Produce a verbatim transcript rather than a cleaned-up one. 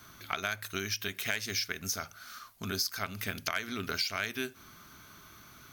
allergrößte Kirchenschwänzer und es kann kein Teufel unterscheiden,